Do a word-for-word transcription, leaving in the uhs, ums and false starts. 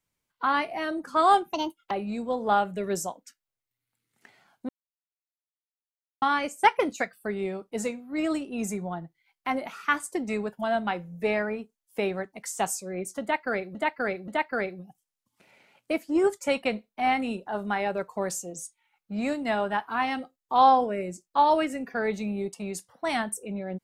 I am confident that you will love the result. My second trick for you is a really easy one, and it has to do with one of my very favorite accessories to decorate, decorate, decorate with. If you've taken any of my other courses, you know that I am always, always encouraging you to use plants in your